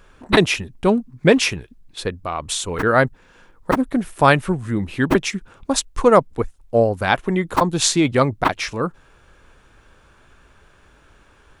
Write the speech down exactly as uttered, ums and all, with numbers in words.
Mention it. Don't mention it, said Bob Sawyer. I'm rather confined for room here, but you must put up with all that when you come to see a young bachelor.